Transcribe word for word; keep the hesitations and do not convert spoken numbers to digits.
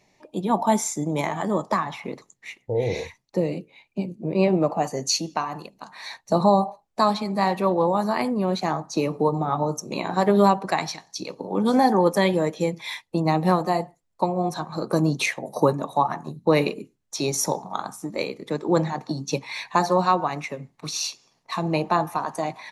已经有快十年了，他是我大学同学。哦，对，应应该没有快十七八年吧。然后到现在就我问说，哎，你有想结婚吗，或者怎么样？他就说他不敢想结婚。我就说，那如果真的有一天你男朋友在公共场合跟你求婚的话，你会接受吗之类的？就问他的意见。他说他完全不行，他没办法在